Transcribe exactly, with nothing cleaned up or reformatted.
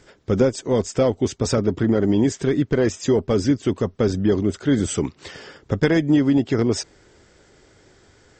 падаць у адстаўку з пасады прэм'ер-міністра і перайсці ў апазіцыю, каб пазбегнуць крызісу. Папярэднія вынікі галасавання